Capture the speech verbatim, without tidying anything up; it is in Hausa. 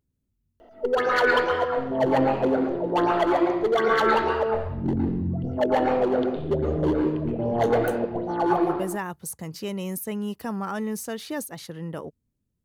Gobe za a fuskanci yanayin sanyi kan ma'aunin Celsius ashirin da uku.